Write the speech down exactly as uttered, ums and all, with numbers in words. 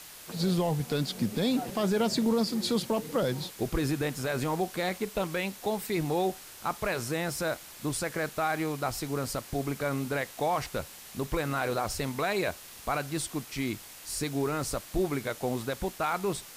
exorbitantes que tem, fazer a segurança dos seus próprios prédios. O presidente Zezinho Albuquerque também confirmou a presença do secretário da Segurança Pública, André Costa, no plenário da Assembleia para discutir segurança pública com os deputados